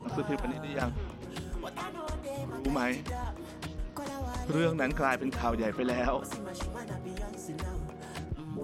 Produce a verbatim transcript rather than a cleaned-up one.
ซื้อพิมพ์วันนี้ได้ยังรู้ไหมเรื่องนั้นกลายเป็นข่าวใหญ่ไปแล้ว